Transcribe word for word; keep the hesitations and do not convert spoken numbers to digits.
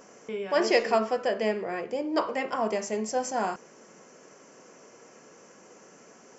once you have comforted them right then knock them out of their senses ah